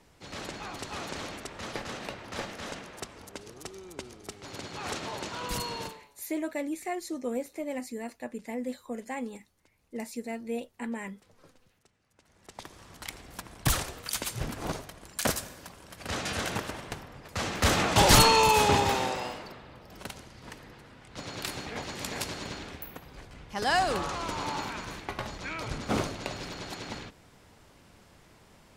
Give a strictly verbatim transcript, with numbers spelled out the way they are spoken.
Se localiza al sudoeste de la ciudad capital de Jordania, la ciudad de Amán. Hello.